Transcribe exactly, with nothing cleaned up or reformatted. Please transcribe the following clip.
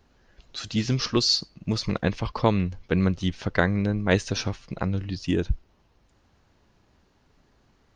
Zu diesem Schluss muss man einfach kommen, wenn man die vergangenen Meisterschaften analysiert.